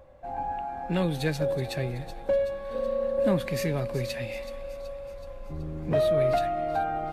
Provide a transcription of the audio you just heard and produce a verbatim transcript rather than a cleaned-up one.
न उस जैसा कोई चाहिए, न उसके सिवा कोई चाहिए, बस वही चाहिए।